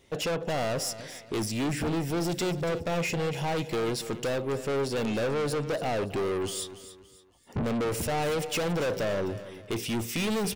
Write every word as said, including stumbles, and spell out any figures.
Acha Pass is usually visited by passionate hikers, photographers and lovers of the outdoors. Number five. Chandratal. If you feel inspired